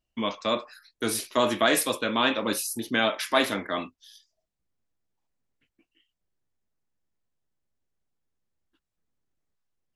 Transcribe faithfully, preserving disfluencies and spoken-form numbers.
gemacht hat, dass ich quasi weiß, was der meint, aber ich es nicht mehr speichern kann.